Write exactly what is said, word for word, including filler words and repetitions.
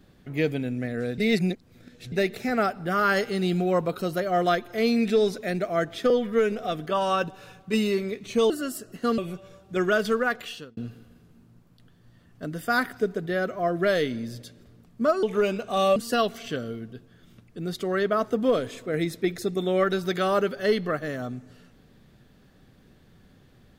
given in marriage. These, they cannot die anymore because they are like angels and are children of God, being children of the resurrection. And the fact that the dead are raised, most children of himself showed in the story about the bush, where he speaks of the Lord as the God of Abraham,